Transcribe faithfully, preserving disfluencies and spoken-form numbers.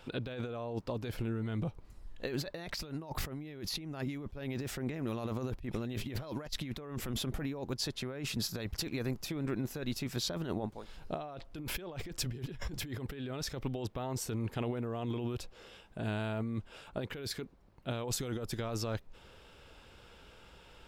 a day that I'll I'll definitely remember. It was an excellent knock from you. It seemed like you were playing a different game to a lot of other people, and you've, you've helped rescue Durham from some pretty awkward situations today, particularly I think two hundred thirty-two for seven at one point. Uh, didn't feel like it, to be to be completely honest. A couple of balls bounced and kind of went around a little bit. Um, I think credit's got, uh, also got to go to guys like